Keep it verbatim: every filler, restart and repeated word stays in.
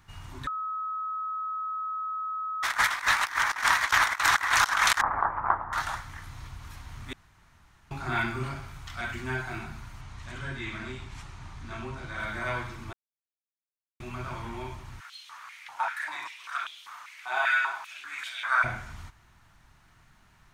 kanaan dura addunyaa kana irra deemanii namoota garaagaraa wajjin uummata Oromoo akka inni